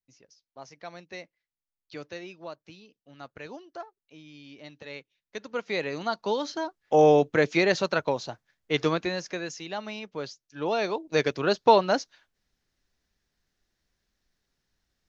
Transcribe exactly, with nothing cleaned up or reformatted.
Básicamente, yo te digo a ti una pregunta y entre, ¿qué tú prefieres? ¿Una cosa o prefieres otra cosa? Y tú me tienes que decir a mí, pues luego de que tú respondas,